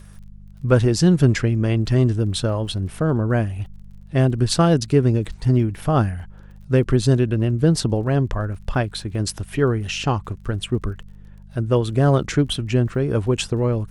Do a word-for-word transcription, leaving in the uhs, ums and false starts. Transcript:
But his infantry maintained themselves in firm array, and besides giving a continued fire, they presented an invincible rampart of pikes against the furious shock of Prince Rupert, and those gallant troops of gentry of which the royal